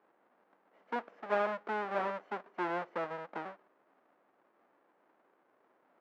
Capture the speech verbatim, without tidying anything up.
six one two one six zero seven two.